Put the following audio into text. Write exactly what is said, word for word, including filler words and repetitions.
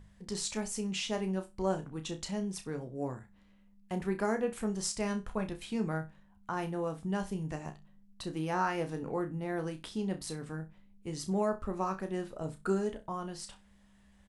a distressing shedding of blood which attends real war, and regarded from the standpoint of humor, I know of nothing that, to the eye of an ordinarily keen observer, is more provocative of good, honest